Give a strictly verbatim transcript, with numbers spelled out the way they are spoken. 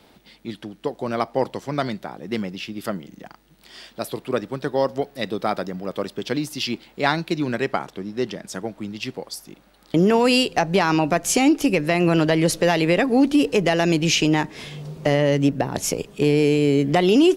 Il tutto con l'apporto fondamentale dei medici di famiglia. La struttura di Pontecorvo è dotata di ambulatori specialistici e anche di un reparto di degenza con quindici posti. Noi abbiamo pazienti che vengono dagli ospedali per acuti e dalla medicina eh, di base. Dall'inizio